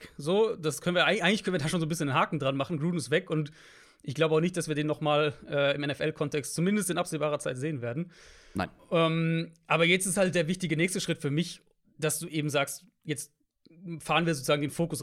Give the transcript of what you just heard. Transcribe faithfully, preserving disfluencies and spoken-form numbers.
So, das können wir eigentlich können wir da schon so ein bisschen einen Haken dran machen. Gruden ist weg und ich glaube auch nicht, dass wir den noch mal äh, im N F L-Kontext zumindest in absehbarer Zeit sehen werden. Nein. Ähm, aber jetzt ist halt der wichtige nächste Schritt für mich, dass du eben sagst, jetzt fahren wir sozusagen den Fokus